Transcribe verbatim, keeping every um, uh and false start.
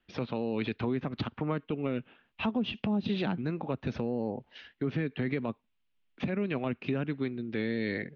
있어서 이제 더 이상 작품 활동을 하고 싶어 하시지 않는 것 같아서 요새 되게 막 새로운 영화를 기다리고 있는데